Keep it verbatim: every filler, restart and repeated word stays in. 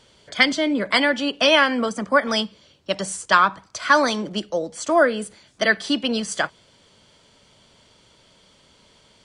attention, your energy, and most importantly, you have to stop telling the old stories that are keeping you stuck.